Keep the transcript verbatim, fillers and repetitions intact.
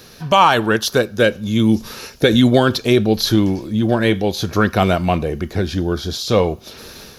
by, Rich, that, that you that you weren't able to you weren't able to drink on that Monday because you were just so